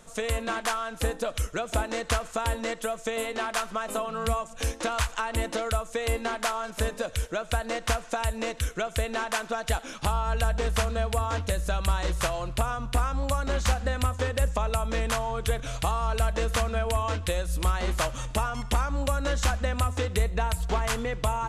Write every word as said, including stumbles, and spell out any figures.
Finna dance it, rough and it tough and it rough inna dance. My sound rough, tough and it rough inna dance it, rough and it tough and it rough inna dance. Watch out, all of the sound they want is my sound. Pam pam, gonna shut them off it. Follow me no dread. All of the sound they want is my sound. Pam pam, gonna shut them off it. That's why me bad.